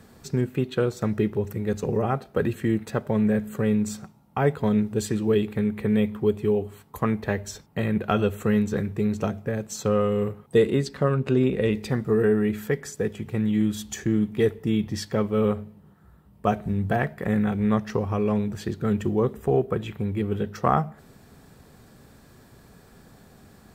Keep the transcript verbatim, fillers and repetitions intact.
This new feature, some people think it's alright, but if you tap on that friends icon, this is where you can connect with your contacts and other friends and things like that. So there is currently a temporary fix that you can use to get the discover button back, and I'm not sure how long this is going to work for, but you can give it a try.